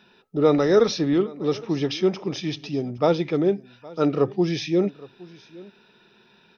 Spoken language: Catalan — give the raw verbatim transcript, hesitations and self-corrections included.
Durant la Guerra Civil, les projeccions consistien bàsicament en reposicions